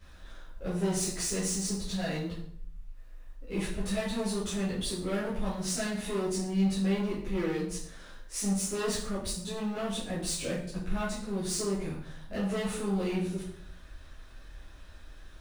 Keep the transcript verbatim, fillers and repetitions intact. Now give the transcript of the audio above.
of their success is obtained. If potatoes or turnips are grown upon the same fields in the intermediate periods, since those crops do not abstract a particle of silica and therefore leave the